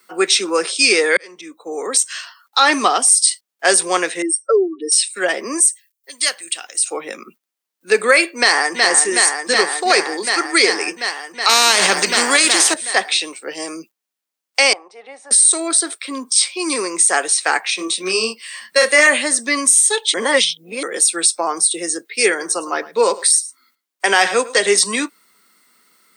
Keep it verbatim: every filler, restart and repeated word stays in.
which you will hear in due course, I must, as one of his oldest friends, deputize for him. The great man, man has his man, little man, foibles, man, but really, man, man, I man, have the man, greatest man, affection man. for him. And it is a source of continuing satisfaction to me that there has been such a generous response to his appearance on my books, and I hope that his new